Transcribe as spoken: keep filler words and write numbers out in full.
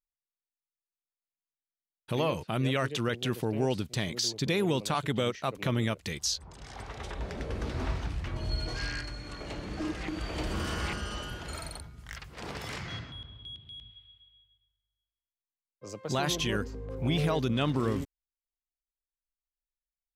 Hello, I'm the art director for World of Tanks. Today we'll talk about upcoming updates. Last year, we held a number of